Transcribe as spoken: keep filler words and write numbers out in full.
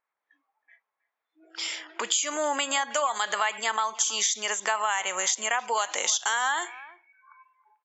Почему у меня дома два дня молчишь, не разговариваешь, не работаешь, а?